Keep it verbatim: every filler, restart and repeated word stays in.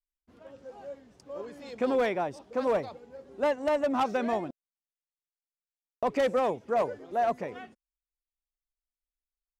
Come away, guys. Come away. Let, let them have their moment. Okay, bro, bro. Let, okay.